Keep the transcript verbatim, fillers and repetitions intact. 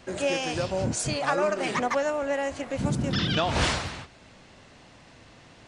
Que, que sí, al orden. ¿No puedo volver a decir pifostio? No.